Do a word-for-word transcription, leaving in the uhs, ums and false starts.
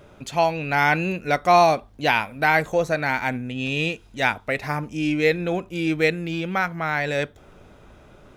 ช่องนั้นแล้วก็อยากได้โฆษณาอันนี้อยากไปทำอีเวนต์นู้นอีเวนต์นี้มากมายเลย